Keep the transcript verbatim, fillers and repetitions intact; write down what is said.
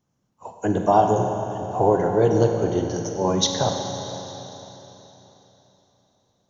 opened the bottle, and poured a red liquid into the boy's cup.